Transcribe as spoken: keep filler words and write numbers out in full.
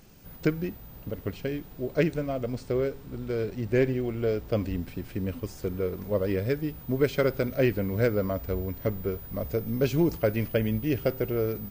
طبي كل شيء، وأيضا على مستوى الإداري والتنظيم في فيما يخص الوضعية هذه مباشرة أيضا. وهذا معناتها ونحب معناتها مجهود قاعدين قايمين به، خاطر